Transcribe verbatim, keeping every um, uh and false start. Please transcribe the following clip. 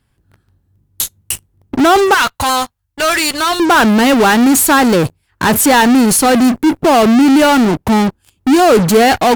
nọ́mbà kan lórí nọ́mbà mẹ́wàá nísàlẹ̀ àti àmì ìsọdipípọ̀ mílíọ̀nù kan yóò jẹ́